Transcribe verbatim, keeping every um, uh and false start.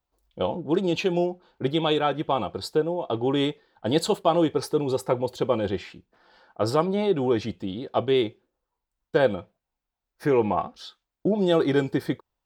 Jo? Kvůli něčemu lidi mají rádi Pána prstenů a, kvůli, a něco v Pánovi prstenů zas tak moc třeba neřeší. A za mě je důležitý, aby ten filmář uměl identifikovat